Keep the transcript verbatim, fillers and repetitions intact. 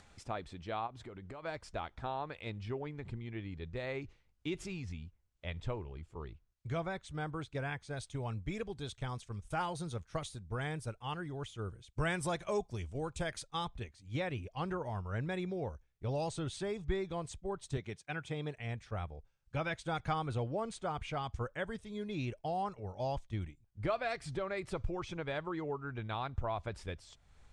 These types of jobs, go to govex dot com and join the community today. It's easy and totally free. GovX members get access to unbeatable discounts from thousands of trusted brands that honor your service. Brands like Oakley, Vortex Optics, Yeti, Under Armour, and many more. You'll also save big on sports tickets, entertainment, and travel. govex dot com is a one-stop shop for everything you need on or off duty. GovX donates a portion of every order to nonprofits that